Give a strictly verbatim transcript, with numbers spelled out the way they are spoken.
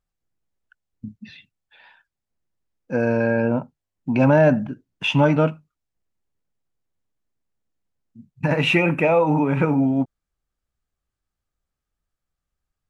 آه جماد شنايدر. شركة و... و...